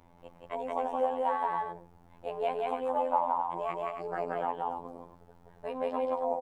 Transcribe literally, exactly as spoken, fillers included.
อันนี้คนละเรื่องกันอย่างเงี้ยเขาเรียกว่าหลอกอันเนี้ยอันเนี้ยไม่ไม่หลอกเฮ้ยไม่ไม่ถูก